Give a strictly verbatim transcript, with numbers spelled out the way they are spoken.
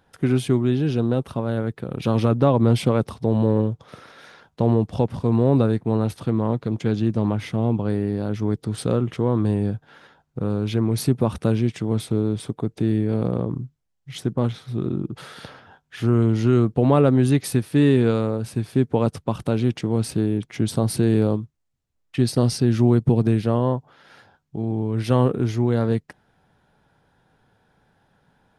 Parce que je suis obligé, j'aime bien travailler avec. euh, Genre, j'adore bien sûr être dans mon, dans mon propre monde avec mon instrument, comme tu as dit, dans ma chambre et à jouer tout seul, tu vois. Mais euh, j'aime aussi partager, tu vois, ce, ce côté. Euh, je sais pas. ce- je, je, pour moi, la musique, c'est fait, euh, c'est fait pour être partagé, tu vois. C'est, tu es censé, euh, tu es censé jouer pour des gens ou gens, jouer avec